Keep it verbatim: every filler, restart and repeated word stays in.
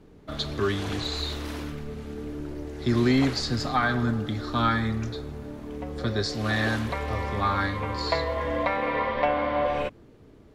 breeze. He leaves his island behind for this land of lines.